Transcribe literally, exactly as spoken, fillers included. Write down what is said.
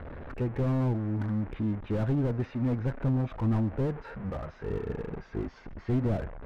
quelqu'un qui, qui arrive à dessiner exactement ce qu'on a en tête, bah c'est idéal.